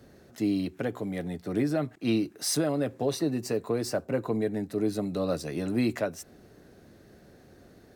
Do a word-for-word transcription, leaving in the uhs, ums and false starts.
i prekomjerni turizam i sve one posljedice koje sa prekomjernim turizmom dolaze. Jer vi kad